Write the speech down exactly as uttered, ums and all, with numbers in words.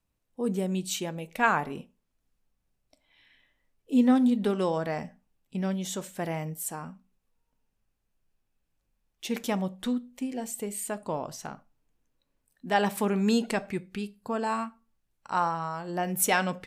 o di amici a me cari. In ogni dolore, in ogni sofferenza, cerchiamo tutti la stessa cosa, dalla formica più piccola all'anziano